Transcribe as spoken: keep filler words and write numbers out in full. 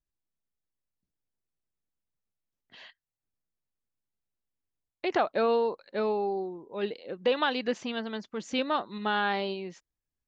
Então, eu, eu, olhei- eu dei uma lida assim, mais ou menos por cima, mas